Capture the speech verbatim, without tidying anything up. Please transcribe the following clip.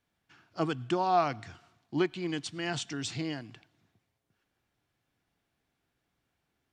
of a dog licking its master's hand.